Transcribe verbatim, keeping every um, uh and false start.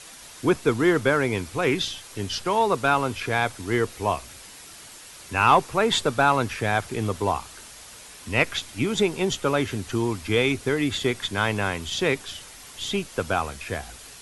With the rear bearing in place, install the balance shaft rear plug. Now place the balance shaft in the block. Next, using installation tool J three six nine nine six, seat the balance shaft.